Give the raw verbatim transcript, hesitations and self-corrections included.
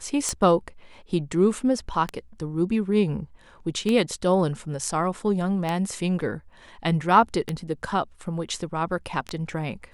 As he spoke, he drew from his pocket the ruby ring, which he had stolen from the sorrowful young man's finger, and dropped it into the cup from which the robber captain drank.